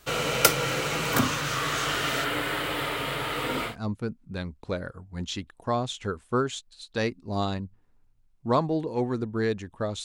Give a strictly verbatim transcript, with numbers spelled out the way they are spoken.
Triumphant than Claire when she crossed her first state line, rumbled over the bridge across